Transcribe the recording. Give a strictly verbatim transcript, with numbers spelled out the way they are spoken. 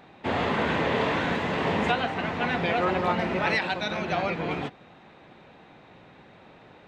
चला सरकना, अरे हाताने जावं.